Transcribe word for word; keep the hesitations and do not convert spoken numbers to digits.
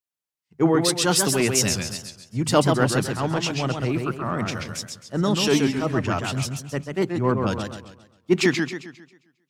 It works just the way it sounds. You tell Progressive how much you want to pay for car insurance, and they'll show you coverage options that fit your budget. Get your